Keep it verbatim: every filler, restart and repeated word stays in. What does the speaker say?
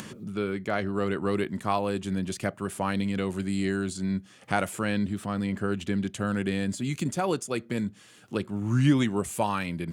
The guy who wrote it wrote it in college and then just kept refining it over the years and had a friend who finally encouraged him to turn it in. So you can tell it's like been like really refined and